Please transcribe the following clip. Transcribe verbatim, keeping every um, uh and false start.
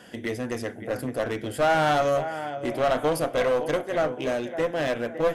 y piensan que se compraste un carrito usado y toda la cosa, pero creo que la, la, el tema de repuesto